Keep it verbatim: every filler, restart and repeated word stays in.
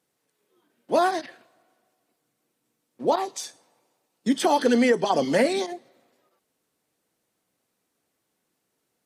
What? What? You talking to me about a man?